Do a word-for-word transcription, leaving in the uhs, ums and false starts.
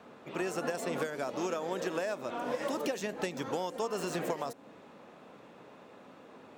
Empresa dessa envergadura, onde leva tudo que a gente tem de bom, todas as informações